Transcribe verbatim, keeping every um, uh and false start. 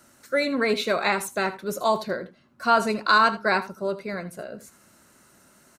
screen ratio aspect was altered, causing odd graphical appearances.